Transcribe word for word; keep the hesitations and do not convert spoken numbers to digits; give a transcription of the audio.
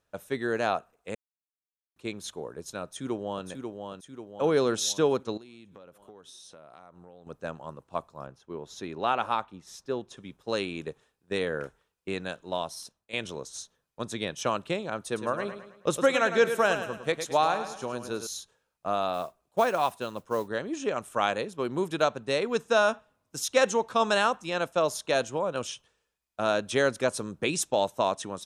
figure it out. And Kings scored. It's now two to one. Two to one. Two to one. Oilers still with the lead, but of course uh, I'm rolling with them on the puck line. So we will see. A lot of hockey still to be played there in Los Angeles. Once again, Sean King. I'm Tim, Tim Murray. Murray. Let's, Let's bring in our good friend from PicksWise. Joins us uh, quite often on the program, usually on Fridays, but we moved it up a day with uh, the schedule coming out, the N F L schedule. I know uh, Jared's got some baseball thoughts he wants